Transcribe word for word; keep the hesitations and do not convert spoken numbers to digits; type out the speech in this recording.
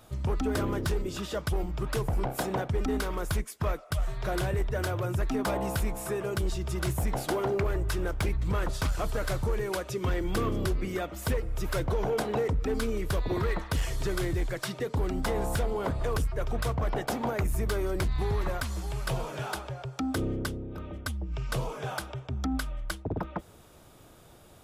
poto ya majemi shisha pom pluto fruits napende na ma six pack kanaleta na banzake badi six zero nishiti di six one one tina big match after kakole wati my mom will be upset if I go home late let me evaporate jewele kachite condense somewhere else takupa pata tima izibe yoni boda boda